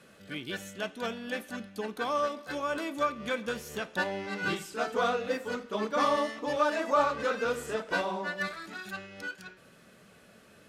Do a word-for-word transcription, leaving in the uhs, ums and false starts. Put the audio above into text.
Puis hisse la toile et fout ton camp pour aller voir Gueule de Serpent. Hisse la toile et fout ton camp pour aller voir Gueule de Serpent.